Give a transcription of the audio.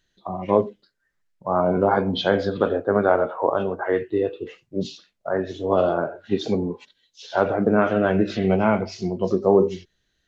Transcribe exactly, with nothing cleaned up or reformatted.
أعراض، والواحد مش عايز يفضل يعتمد على الحقن والحاجات ديت والحبوب. عايز اللي هو جسمه. ساعات بحب إن أنا أعتمد على جسم المناعة، بس الموضوع بيطول